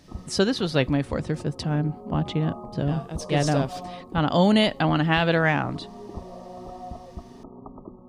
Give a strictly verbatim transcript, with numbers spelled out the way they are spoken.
So this was like my fourth or fifth time watching it. So yeah, that's good yeah, stuff. No, kind of own it. I want to have it around.